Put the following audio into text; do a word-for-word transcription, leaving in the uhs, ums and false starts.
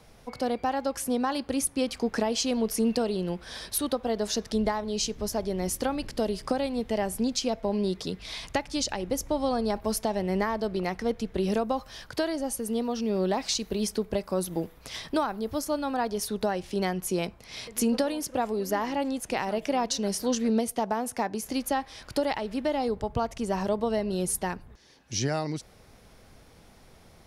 ktoré paradoxne mali prispieť ku krajšiemu cintorínu. Sú to predovšetkým dávnejšie posadené stromy, ktorých korene teraz ničia pomníky. Taktiež aj bez povolenia postavené nádoby na kvety pri hroboch, ktoré zase znemožňujú ľahší prístup pre kozbu. No a v neposlednom rade sú to aj financie. Cintorín spravujú záhradnícke a rekreačné služby mesta Banská Bystrica, ktoré aj vyberajú poplatky za hrobové miesta. Žiaľ,